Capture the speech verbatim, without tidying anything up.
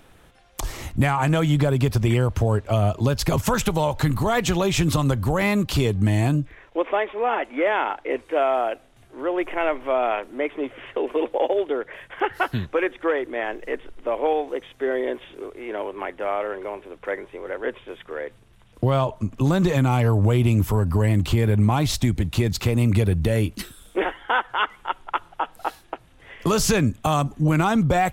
Now, I know you got to get to the airport. Uh, let's go. First of all, congratulations on the grandkid, man. Well, thanks a lot. Yeah, it uh, really kind of uh, makes me feel a little older. But it's great, man. It's the whole experience, you know, with my daughter and going through the pregnancy and whatever. It's just great. Well, Linda and I are waiting for a grandkid, and my stupid kids can't even get a date. Listen, um, when I'm back